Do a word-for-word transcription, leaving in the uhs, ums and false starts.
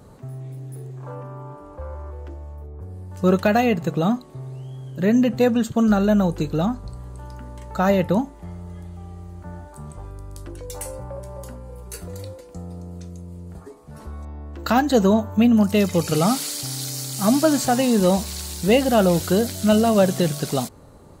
ஒரு கடாய் எடுத்துக்கலாம். ரெண்டு டேபிள் ஸ்பூன் நல்லெண்ணெய் ஊற்றிக்கலாம். காயட்டும். காஞ்சதும் மீன் முட்டையை போட்டுடலாம். ஐம்பது சதவீதம் வேகிற அளவுக்கு நல்லா வறுத்து எடுத்துக்கலாம்.